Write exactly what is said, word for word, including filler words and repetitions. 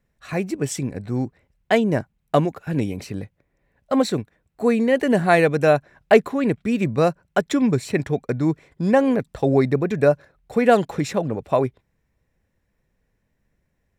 ꯍꯥꯏꯖꯕꯁꯤꯡ ꯑꯗꯨ ꯑꯩꯅ ꯑꯃꯨꯛ ꯍꯟꯅ ꯌꯦꯡꯁꯤꯜꯂꯦ, ꯑꯃꯁꯨꯡ ꯀꯣꯏꯅꯗꯅ ꯍꯥꯏꯔꯕꯗ ꯑꯩꯈꯣꯏꯅ ꯄꯤꯔꯤꯕ ꯑꯆꯨꯝꯕ ꯁꯦꯟꯊꯣꯛ ꯑꯗꯨ ꯅꯪꯅ ꯊꯧꯑꯣꯏꯗꯕꯗꯨꯗ ꯈꯣꯏꯔꯥꯡ-ꯈꯣꯏꯁꯥꯎꯅꯕ ꯐꯥꯎꯏ꯫